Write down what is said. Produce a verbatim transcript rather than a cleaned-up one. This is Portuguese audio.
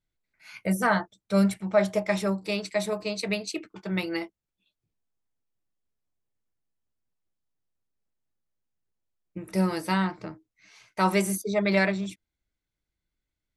Exato. Então, tipo, pode ter cachorro-quente. Cachorro-quente é bem típico também, né? Então, exato. Talvez seja melhor a gente.